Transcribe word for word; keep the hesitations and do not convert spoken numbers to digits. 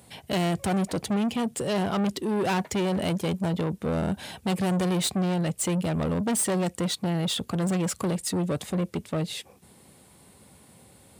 tanított minket, amit ő átél egy-egy nagyobb megrendelésnél, egy céggel való beszélgetésnél, és akkor az egész kollekció úgy volt felépítve, hogy